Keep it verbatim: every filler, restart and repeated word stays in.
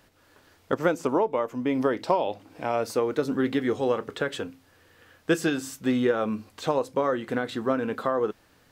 It prevents the roll bar from being very tall, uh, so it doesn't really give you a whole lot of protection. This is the um, tallest bar you can actually run in a car with.